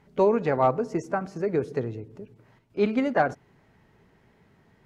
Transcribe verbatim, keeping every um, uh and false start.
Doğru cevabı sistem size gösterecektir. İlgili ders